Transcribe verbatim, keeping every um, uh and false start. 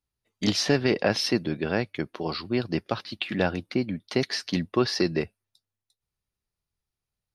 Il savait assez de grec pour jouir des particularités du texte qu'il possédait.